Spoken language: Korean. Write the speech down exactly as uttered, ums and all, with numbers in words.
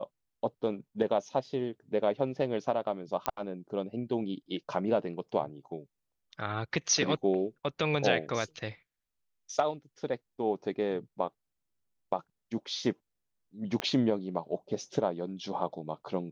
어떤 내가 사실 내가 현생을 살아가면서 하는 그런 행동이 이 가미가 된 것도 아니고 아, 그치. 어, 그리고 어떤 건지 알 어 것 같아. 사운드 트랙도 되게 막 막 육십 육십 명이 막 오케스트라 연주하고 막 그런